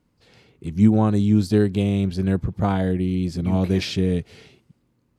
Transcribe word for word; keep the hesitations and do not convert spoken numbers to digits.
If you want to use their games and their proprieties and you all can. this shit,